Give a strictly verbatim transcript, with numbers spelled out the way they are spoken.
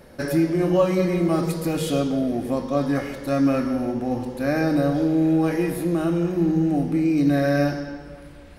بغير ما اكتسبوا فقد احتملوا بهتانا وإثما مبينا.